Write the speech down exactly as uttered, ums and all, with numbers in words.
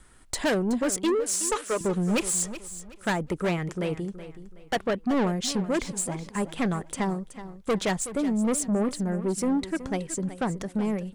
tone was insufferable, miss," cried the grand lady. But what more she would have said I cannot tell, for just then Miss Mortimer resumed her place in front of Mary,